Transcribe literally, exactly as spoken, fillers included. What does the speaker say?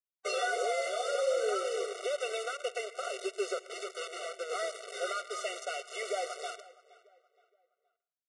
Yeah, but they're not the same size. This is a, they're not the same size. You guys know.